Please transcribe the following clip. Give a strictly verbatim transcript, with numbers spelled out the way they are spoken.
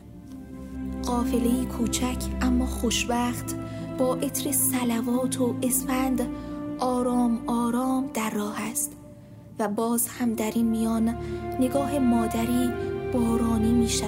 قافله‌ای کوچک اما خوشبخت با عطر صلوات و اسفند آرام آرام در راه است و باز هم در این میان نگاه مادری بارانی می شود.